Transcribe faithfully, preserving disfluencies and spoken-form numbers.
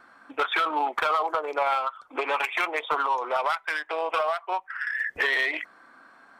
situación cada una de la de la región, eso es lo, la base de todo trabajo, eh,